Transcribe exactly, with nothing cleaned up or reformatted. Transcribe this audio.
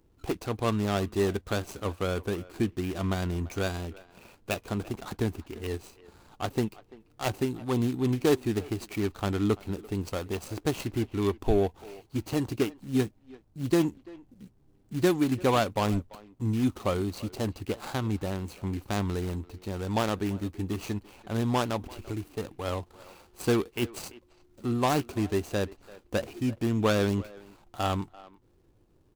picked up on the idea, the press, of uh, that it could be a man in drag, that kind of thing. I don't think it is. I think I think when you when you go through the history of kind of looking at things like this, especially people who are poor, you tend to get you you don't you don't really go out buying new clothes. You tend to get hand-me-downs from your family, and you know, they might not be in good condition, and they might not particularly fit well. So it's likely, they said, that he'd been wearing um,